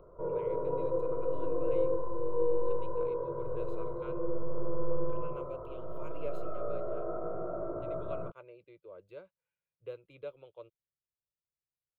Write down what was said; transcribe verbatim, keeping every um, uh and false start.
Mereka akan direncanakan dengan baik ketika itu berdasarkan makanan nabati yang variasinya banyak. Jadi bukan makannya itu-itu aja dan tidak mengkonsumsi